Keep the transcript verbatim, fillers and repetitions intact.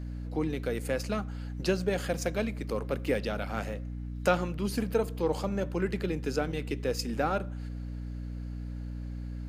खोलने का यह फैसला जज्बे खैरसगाली के तौर पर किया जा रहा है। ताहम दूसरी तरफ तोरखम में पॉलिटिकल इंतजामिया के तहसीलदार